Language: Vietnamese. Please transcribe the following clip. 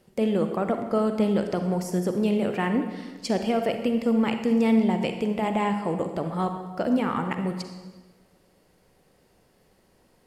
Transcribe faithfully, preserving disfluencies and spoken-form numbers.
Tên lửa có động cơ tên lửa tổng một sử dụng nhiên liệu rắn, chở theo vệ tinh thương mại tư nhân là vệ tinh radar khẩu độ tổng hợp, cỡ nhỏ nặng một